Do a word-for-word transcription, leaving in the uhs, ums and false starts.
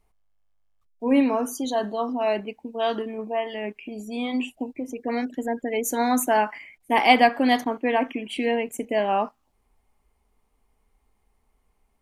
Oui, moi aussi, j'adore euh, découvrir de nouvelles euh, cuisines. Je trouve que c'est quand même très intéressant. Ça, ça aide à connaître un peu la culture, et cetera.